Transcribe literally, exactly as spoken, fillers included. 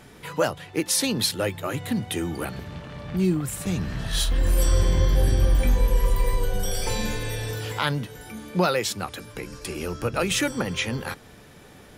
Well, it seems like I can do, um, new things. And, well, it's not a big deal, but I should mention... Uh,